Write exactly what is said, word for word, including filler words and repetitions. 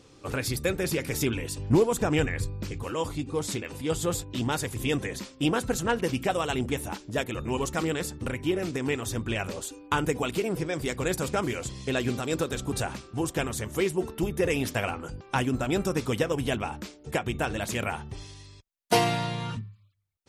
Resistentes y accesibles, nuevos camiones, ecológicos, silenciosos y más eficientes, y más personal dedicado a la limpieza, ya que los nuevos camiones requieren de menos empleados. Ante cualquier incidencia con estos cambios, el Ayuntamiento te escucha. Búscanos en Facebook, Twitter e Instagram. Ayuntamiento de Collado Villalba, capital de la Sierra.